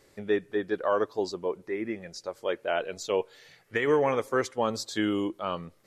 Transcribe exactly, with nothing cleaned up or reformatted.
They, they did articles about dating and stuff like that. And so they were one of the first ones to um,